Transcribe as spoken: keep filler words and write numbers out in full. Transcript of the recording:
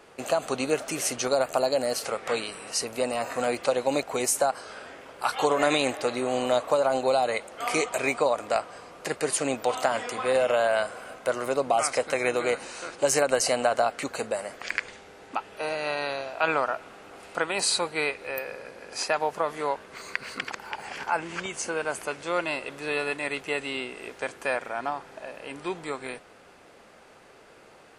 In campo divertirsi, giocare a pallacanestro e poi se viene anche una vittoria come questa, a coronamento di un quadrangolare che ricorda tre persone importanti per, per l'Orvieto Basket, credo che la serata sia andata più che bene. Ma, eh, allora, premesso che eh, siamo proprio all'inizio della stagione e bisogna tenere i piedi per terra, no? È indubbio che